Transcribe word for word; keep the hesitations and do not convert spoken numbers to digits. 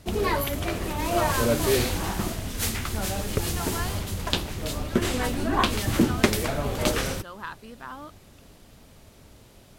So happy about.